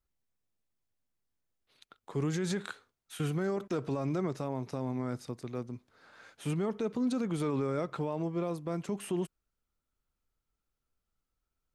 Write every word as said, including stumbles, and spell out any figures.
Kurucacık. Süzme yoğurtla yapılan değil mi? Tamam tamam, evet, hatırladım. Süzme yoğurtla yapılınca da güzel oluyor ya. Kıvamı biraz, ben çok sulu